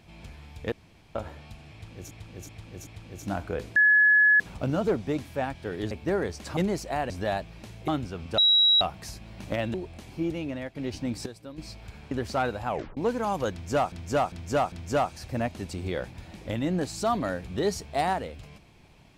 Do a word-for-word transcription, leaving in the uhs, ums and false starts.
It, uh, it's, it's, it's, it's not good. Another big factor is like there is in this attic that tons of ducts and heating and air conditioning systems either side of the house. Look at all the duct, duct, duct, ducts connected to here. And in the summer, this attic